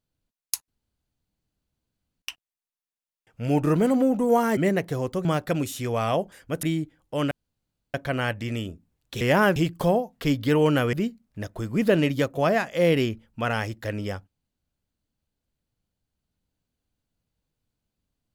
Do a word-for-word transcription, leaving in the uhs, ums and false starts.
Mũndũrũme na mũndũ wa mena kĩhoto maka mũciĩ wao matiri ona kana ndini. Kĩa hiko kĩingĩrwo na wethi na kwĩguithanĩria kwa aya erĩ marahikania.